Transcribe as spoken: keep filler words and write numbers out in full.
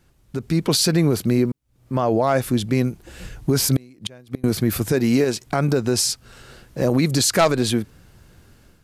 The people sitting with me, my wife who's been with me, Jane's been with me for thirty years under this, and we've discovered as we've